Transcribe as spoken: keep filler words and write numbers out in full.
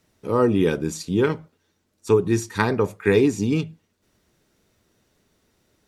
earlier this year. So it is kind of crazy.